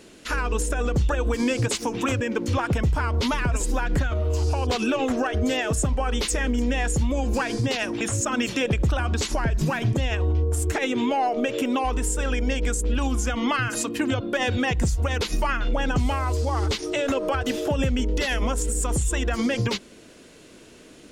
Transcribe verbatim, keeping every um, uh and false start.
How to celebrate with niggas for real in the block and pop models like I'm all alone right now. Somebody tell me now, move right now. It's sunny day, the cloud is quiet right now. Sky and Mar making all these silly niggas lose their mind. Superior bad Mac is rare to find. When I'm out, ain't nobody pulling me down. Must succeed, I make the